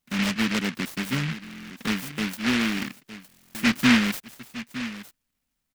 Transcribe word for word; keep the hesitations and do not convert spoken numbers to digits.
and every little decision is, is really continuous. It's a continuous